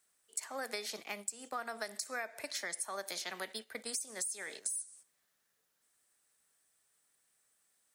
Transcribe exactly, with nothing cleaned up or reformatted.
Television and De Bonaventura Pictures Television would be producing the series.